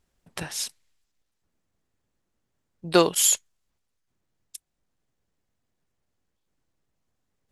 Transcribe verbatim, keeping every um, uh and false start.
Tas- Dos.